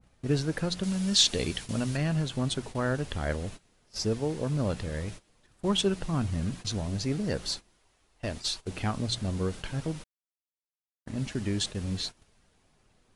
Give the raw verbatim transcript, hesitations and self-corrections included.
It is the custom in this state, when a man has once acquired a title, civil or military, to force it upon him as long as he lives. Hence the countless number of titled introduced in these